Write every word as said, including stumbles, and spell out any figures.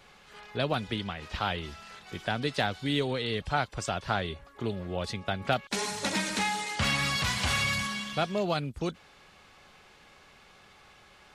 และวันปีใหม่ไทยติดตามได้จาก วี โอ เอ ภาคภาษาไทยกรุงวอชิงตันครับครับเมื่อวันพุธ